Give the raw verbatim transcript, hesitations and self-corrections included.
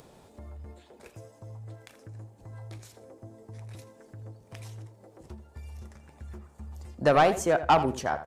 Давайте обучаться.